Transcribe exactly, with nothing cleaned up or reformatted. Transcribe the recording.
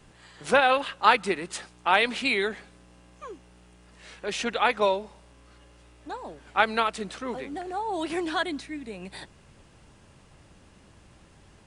Well, I did it. I am here. Hmm. Uh, should I go? No. I'm not intruding. Uh, no, no, you're not intruding.